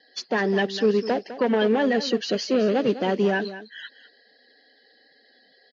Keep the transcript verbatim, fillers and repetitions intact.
tant l'absurditat com el mal de successió hereditària